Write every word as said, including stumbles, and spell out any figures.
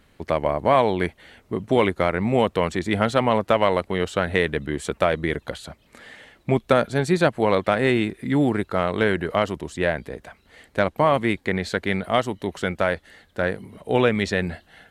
valtavaa valli. Puolikaaren muoto on siis ihan samalla tavalla kuin jossain Hedebyyssä tai Birkassa. Mutta sen sisäpuolelta ei juurikaan löydy asutusjäänteitä. Täällä Paavikkenissakin asutuksen tai, tai olemisen